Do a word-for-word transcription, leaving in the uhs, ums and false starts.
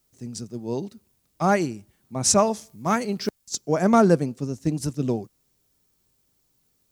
things of the world, that is, myself, my interests, or am I living for the things of the Lord?